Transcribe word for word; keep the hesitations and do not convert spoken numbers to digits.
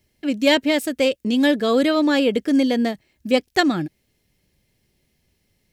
വിദ്യാഭ്യാസത്തെ നിങ്ങൾ ഗൗരവമായി എടുക്കുന്നില്ലെന്ന് വ്യക്തമാണ്.